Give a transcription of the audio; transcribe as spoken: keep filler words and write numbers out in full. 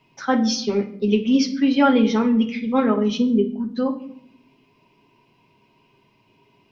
tradition, il existe plusieurs légendes décrivant l'origine des couteaux.